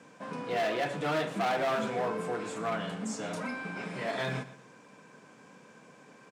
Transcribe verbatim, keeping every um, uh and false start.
Yeah, you have to donate five dollars or more before this run ends, so... Yeah, and